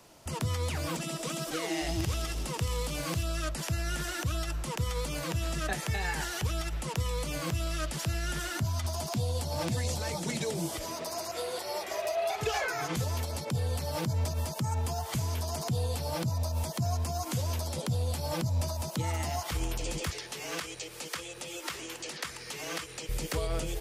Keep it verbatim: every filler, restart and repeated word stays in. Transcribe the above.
Freeze like we do. Yeah. What?